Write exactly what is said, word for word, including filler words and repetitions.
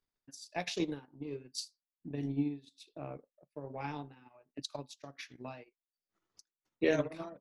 It's actually not new. It's been used uh, for a while now. It's called structured light. Yeah, when I,